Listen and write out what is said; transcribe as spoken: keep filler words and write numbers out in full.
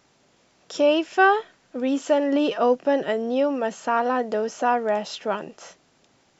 Kiefer recently opened a new Masala Dosa restaurant